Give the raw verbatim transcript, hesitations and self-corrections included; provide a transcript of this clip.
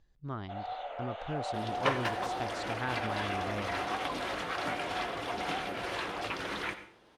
Mind, I'm a person who always expects to have my own way.